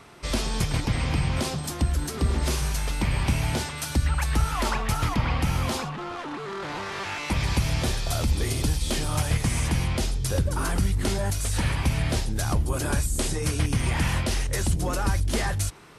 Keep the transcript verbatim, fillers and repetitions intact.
I've made a choice that I regret. Now what I see is what I get.